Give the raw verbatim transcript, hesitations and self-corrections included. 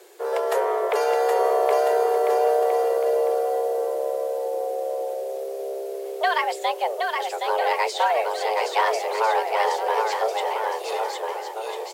Thinking, no, I was thinking, I saw you, I saw you, I saw you, I saw you, I saw you,